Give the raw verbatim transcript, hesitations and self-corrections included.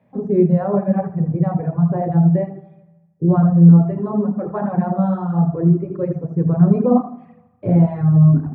posibilidad de volver a Argentina, pero más adelante, cuando tenga un mejor panorama político y socioeconómico, eh,